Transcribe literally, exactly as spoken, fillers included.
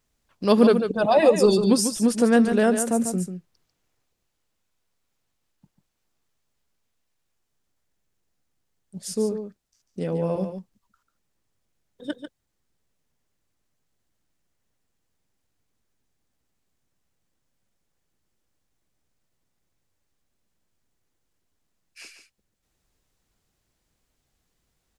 Und auch in der Bücherei und so. Du musst, du musst dann, während du lernst, tanzen. Ach so. Ja, wow.